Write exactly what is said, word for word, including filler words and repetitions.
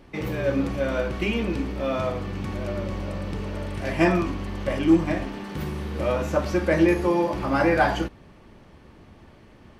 Um, uh, तीन uh, uh, अहम पहलू हैं। uh, सबसे पहले तो हमारे राष्ट्र